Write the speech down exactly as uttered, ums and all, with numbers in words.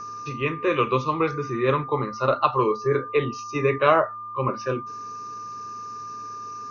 Al año siguiente, los dos hombres decidieron comenzar a producir el Sidecar comercialmente.